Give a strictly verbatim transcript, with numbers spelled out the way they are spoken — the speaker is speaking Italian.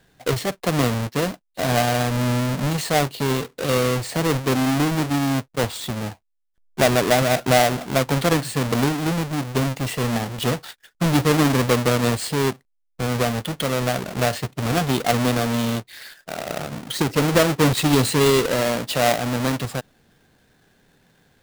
Esattamente, ehm, mi sa che eh, sarebbe lunedì prossimo. La, la, la, la, la, la conferenza sarebbe lu- lunedì ventisei maggio, quindi per me andrebbe bene se prendiamo tutta la, la, la settimana lì, almeno mi, ehm, se ti mi dà un consiglio se eh, c'è al momento fa-